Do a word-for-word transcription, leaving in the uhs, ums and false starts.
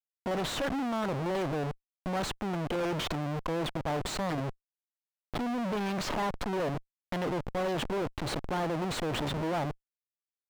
that a certain amount of labor must be engaged in goes without saying. Human beings have to live, and it requires work to supply the resources of life.